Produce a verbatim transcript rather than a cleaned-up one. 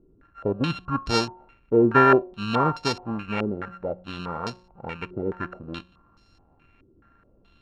So these people, although most of these knowledge that we know, or the theoretical